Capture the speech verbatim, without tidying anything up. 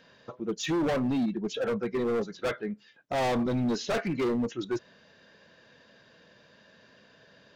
with a two one lead, which I don't think anyone was expecting. Um, and in the second game, which was this